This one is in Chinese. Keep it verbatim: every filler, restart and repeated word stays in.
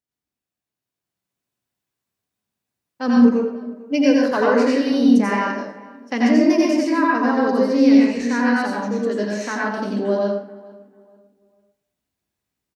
嗯，不是，那个烤肉是另一家的。反正那个鸡翅串好像我最近也是刷到小红书，觉得刷到挺多的。